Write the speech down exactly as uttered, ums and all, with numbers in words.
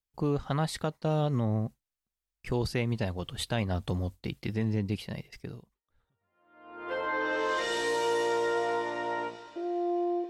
僕、話し方の矯正みたいなことしたいなと思っていて、全然できてないですけど。